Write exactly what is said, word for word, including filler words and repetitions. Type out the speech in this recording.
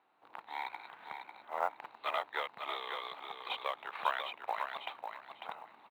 All right. Then I've got uh, this Doctor France appointment.